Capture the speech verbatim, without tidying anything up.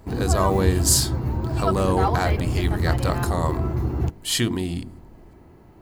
As always, hello at behavior gap dot com. Shoot me